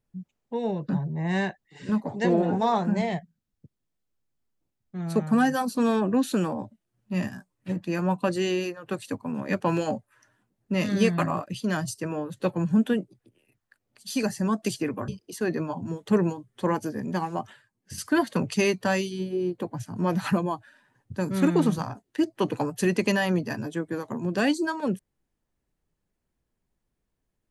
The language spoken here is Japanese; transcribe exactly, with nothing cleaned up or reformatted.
そうだね。なんかでもこう、うん、まあね、うそう、このん、間のそのロスのね、えっと山火事の時とかも、やっぱもううね、家かん、ら避難しても、だからもう本当に火が迫ってきてるから、急いでまあもう取るも取らずで、だからまあ、少なくとも携帯とかさ、まあだからまあ、だからうそれこそん。さ、ペットとかも連れてけないみたいな状況だから、もう大事なもん